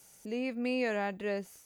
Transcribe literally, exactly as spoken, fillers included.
Leave me your address.